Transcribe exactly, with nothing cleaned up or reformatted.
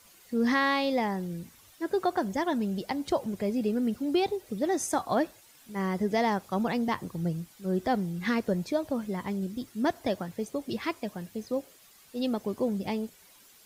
Thứ hai là nó cứ có cảm giác là mình bị ăn trộm một cái gì đấy mà mình không biết ấy, cũng rất là sợ ấy. Mà thực ra là có một anh bạn của mình mới tầm hai tuần trước thôi là anh ấy bị mất tài khoản Facebook, bị hack tài khoản Facebook. Thế nhưng mà cuối cùng thì anh